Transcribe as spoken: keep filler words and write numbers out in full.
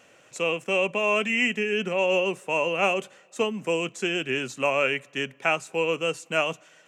So if the body did all fall out, some votes it is like did pass for the snout.